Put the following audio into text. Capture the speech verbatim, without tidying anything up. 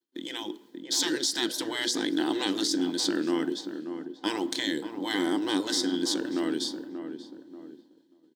you know, certain steps to where it's like, no, I'm not listening to certain artists. I don't care where I'm not listening to certain artists.